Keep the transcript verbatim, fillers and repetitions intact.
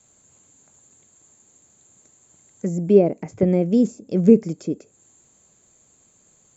сбер остановись и выключить